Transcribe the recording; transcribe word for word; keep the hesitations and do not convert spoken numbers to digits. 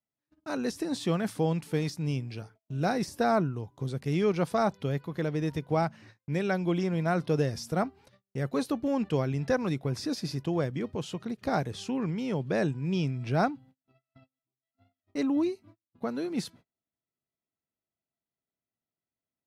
all'estensione Font Face Ninja. La installo, cosa che io ho già fatto, ecco che la vedete qua nell'angolino in alto a destra, e a questo punto all'interno di qualsiasi sito web io posso cliccare sul mio bel ninja e lui, quando io mi